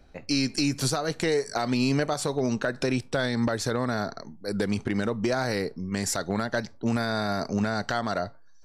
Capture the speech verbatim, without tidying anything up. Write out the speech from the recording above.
Y, y tú sabes que a mí me pasó con un carterista en Barcelona, de mis primeros viajes, me sacó una, una, una cámara